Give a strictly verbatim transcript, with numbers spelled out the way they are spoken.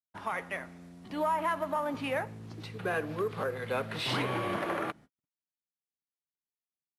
Partner. Do I have a volunteer? Too bad we're partnered up, because she...